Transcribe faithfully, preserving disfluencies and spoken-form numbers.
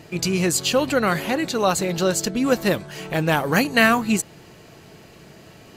His children are headed to Los Angeles to be with him, and that right now he's